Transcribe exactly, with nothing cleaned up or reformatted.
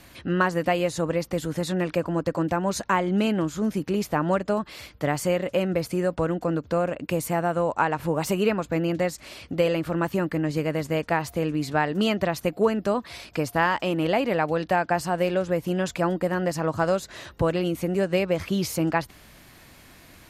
Más detalles sobre este suceso en el que, como te contamos, al menos un ciclista ha muerto tras ser embestido por un conductor que se ha dado a la fuga. Seguiremos pendientes de la información que nos llegue desde Castellbisbal. Mientras te cuento que está en el aire la vuelta a casa de los vecinos que aún quedan desalojados por el incendio de Begís en Castellbisbal.